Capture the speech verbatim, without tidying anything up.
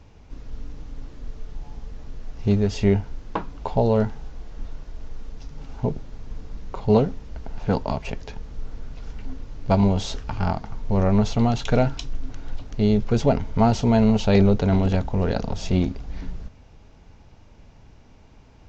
هيدا شيء color oh, color fill object. Vamos a borrar nuestra máscara y pues bueno, más o menos ahí lo tenemos ya coloreado. Si